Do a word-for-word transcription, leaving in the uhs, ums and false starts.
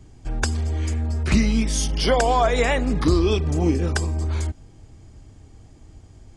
Peace, joy, and goodwill